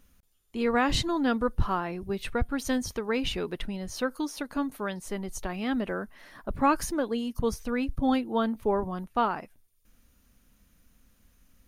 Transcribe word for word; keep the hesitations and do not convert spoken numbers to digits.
The irrational number pi, which represents the ratio between a circle's circumference and its diameter, approximately equals three point one four one five.